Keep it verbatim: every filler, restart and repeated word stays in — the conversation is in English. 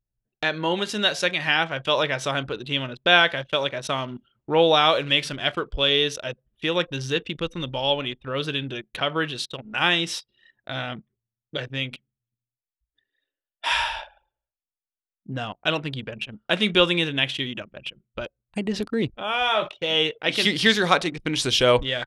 at moments in that second half, I felt like I saw him put the team on his back. I felt like I saw him roll out and make some effort plays. I feel like the zip he puts on the ball when he throws it into coverage is still nice. Um, I think no, I don't think you bench him. I think building into next year, you don't bench him. But I disagree. Okay, I can. Here's your hot take to finish the show. Yeah.